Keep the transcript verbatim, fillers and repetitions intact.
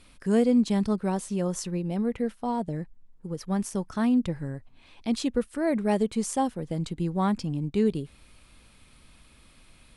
Good and gentle Graciosa remembered her father, who was once so kind to her, and she preferred rather to suffer than to be wanting in duty.